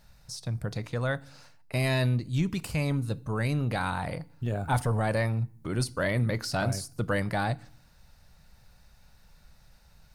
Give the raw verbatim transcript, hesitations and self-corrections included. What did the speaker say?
in particular. And you became the brain guy yeah. after writing Buddha's Brain. Makes sense, right. The brain guy.